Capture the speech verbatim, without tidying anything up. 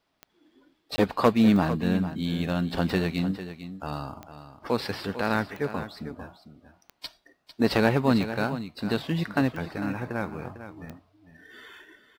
제프 커빙이 만든 이런 전체적인 어, 프로세스를 따라할 필요가 없습니다. 근데 제가 해보니까 진짜 순식간에 발생을 하더라고요. 네.